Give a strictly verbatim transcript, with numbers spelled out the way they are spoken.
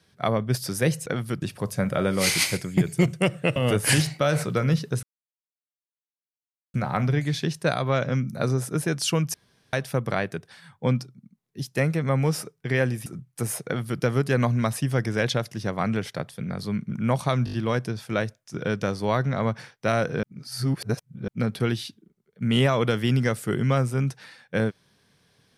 Aber bis zu sechzig Prozent aller Leute tätowiert sind. Ob das sichtbar ist oder nicht, ist eine andere Geschichte, aber ähm, also es ist jetzt schon weit verbreitet. Und ich denke, man muss realisieren, dass, da wird ja noch ein massiver gesellschaftlicher Wandel stattfinden. Also noch haben die Leute vielleicht äh, da Sorgen, aber da äh, so, das natürlich mehr oder weniger für immer sind, äh,